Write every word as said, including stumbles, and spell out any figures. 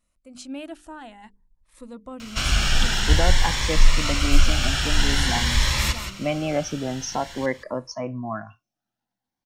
Then she made a fire for the body of her. Without access to the grazing and timber lands, many residents sought work outside Mora.